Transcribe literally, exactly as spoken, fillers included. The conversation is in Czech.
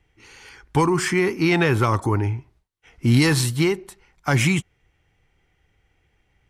Porušuje i jiné zákony. Jezdit a žít